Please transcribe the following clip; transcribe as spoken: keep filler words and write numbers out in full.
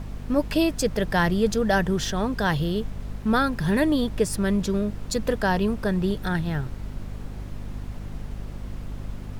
मूंखे चित्रकारीअ जो ॾाढो शौक़ु आहे, मां घणनि ई क़िस्मनि जूं चित्रकारियूं कंदी आहियां।